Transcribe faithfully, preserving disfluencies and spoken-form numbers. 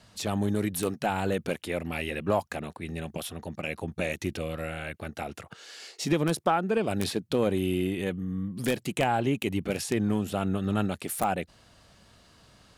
diciamo in orizzontale, perché ormai le bloccano, quindi non possono comprare competitor e quant'altro. Si devono espandere, vanno in settori ehm, verticali che di per sé non hanno, non hanno a che fare